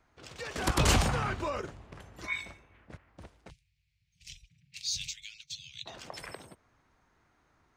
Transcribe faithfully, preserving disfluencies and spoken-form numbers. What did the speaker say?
Get down! Sniper! Sentry gun deployed.